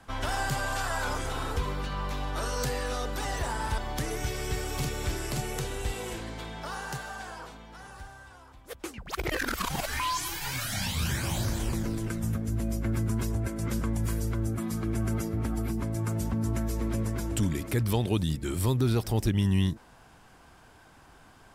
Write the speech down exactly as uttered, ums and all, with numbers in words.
Tous les quatre vendredis de vingt-deux heures trente et minuit,